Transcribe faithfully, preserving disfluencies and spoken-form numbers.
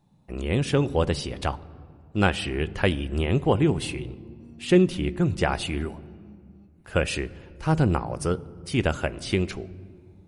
年生活的写照。那时他已年过六旬，身体更加虚弱，可是他的脑子记得很清楚，